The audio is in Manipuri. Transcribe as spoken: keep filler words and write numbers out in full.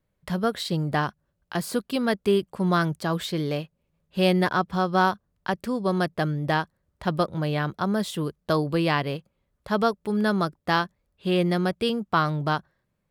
ꯊꯕꯛꯁꯤꯡꯗ ꯑꯁꯨꯛꯀꯤ ꯃꯇꯤꯛ ꯈꯨꯃꯥꯡ ꯆꯥꯎꯁꯤꯜꯂꯦ, ꯍꯦꯟꯅ ꯑꯐꯕ ꯑꯊꯨꯕ ꯃꯇꯝꯗ ꯊꯕꯛ ꯃꯌꯥꯝ ꯑꯃꯁꯨ ꯇꯧꯕ ꯌꯥꯔꯦ, ꯊꯕꯛ ꯄꯨꯝꯅꯃꯛꯇ ꯍꯦꯟꯅ ꯃꯇꯦꯡ ꯄꯥꯡꯕ